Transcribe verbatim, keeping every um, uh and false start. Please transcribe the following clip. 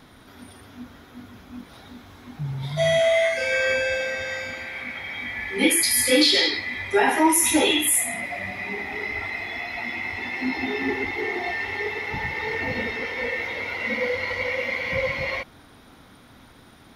Next station, Raffles Place.